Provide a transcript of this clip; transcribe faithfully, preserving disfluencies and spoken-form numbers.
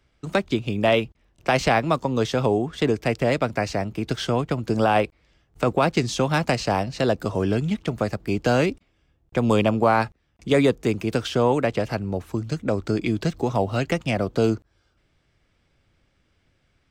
Hướng phát triển hiện nay, tài sản mà con người sở hữu sẽ được thay thế bằng tài sản kỹ thuật số trong tương lai, và quá trình số hóa tài sản sẽ là cơ hội lớn nhất trong vài thập kỷ tới. Trong mười năm qua, giao dịch tiền kỹ thuật số đã trở thành một phương thức đầu tư yêu thích của hầu hết các nhà đầu tư.